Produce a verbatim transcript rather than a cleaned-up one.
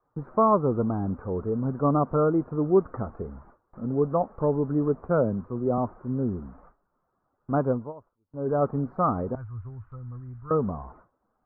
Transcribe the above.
His father, the man told him, had gone up early to the wood-cutting, and would not probably return till the afternoon. Madame Voss was no doubt inside, as was also Marie Bromar.